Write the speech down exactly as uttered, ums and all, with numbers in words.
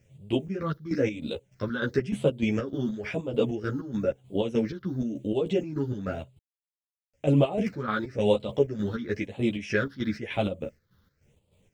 دبرت بليل قبل أن تجف دماء محمد أبو غنوم وزوجته وجنينهما. المعارك العنيفة وتقدم هيئة تحرير الشام في ريف حلب.